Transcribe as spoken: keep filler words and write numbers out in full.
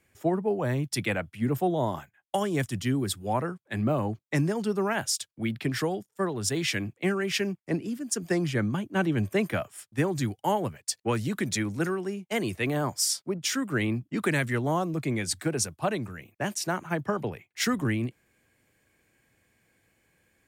affordable way to get a beautiful lawn. All you have to do is water and mow, and they'll do the rest. Weed control, fertilization, aeration, and even some things you might not even think of. They'll do all of it, while you can do literally anything else. With TruGreen, you can have your lawn looking as good as a putting green. That's not hyperbole. TruGreen